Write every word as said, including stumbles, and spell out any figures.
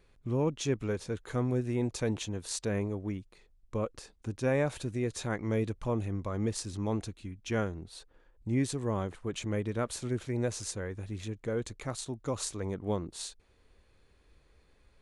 Lord Giblet had come with the intention of staying a week, but the day after the attack made upon him by Missus Montacute Jones, news arrived which made it absolutely necessary that he should go to Castle Gosling at once.